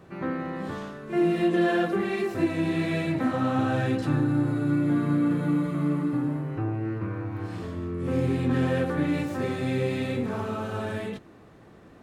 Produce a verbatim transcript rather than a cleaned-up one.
In everything I do, in everything I do.